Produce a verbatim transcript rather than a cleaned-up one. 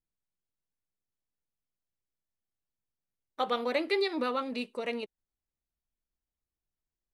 Kalau bawang goreng kan yang bawang digoreng itu.